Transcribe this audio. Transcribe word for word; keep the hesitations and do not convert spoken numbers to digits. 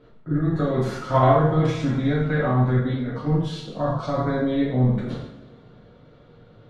Rudolf Karber studierte an der Wiener Kunstakademie und